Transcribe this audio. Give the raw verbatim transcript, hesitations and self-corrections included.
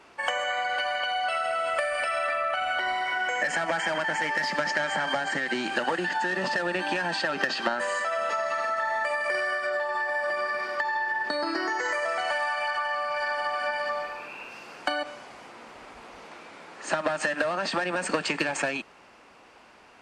さんばん線お待たせいたしました。さんばん線より上り普通列車上野駅が発車をいたします。さんばん線ドアが閉まります。ご注意ください。